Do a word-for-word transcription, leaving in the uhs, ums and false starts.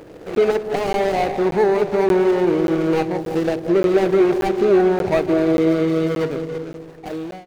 حكمت آياته ثم فصلت من لدن حكيم خبير.